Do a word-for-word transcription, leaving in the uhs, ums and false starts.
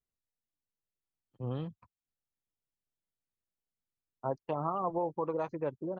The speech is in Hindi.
हम्म। अच्छा हाँ, वो फोटोग्राफी करती है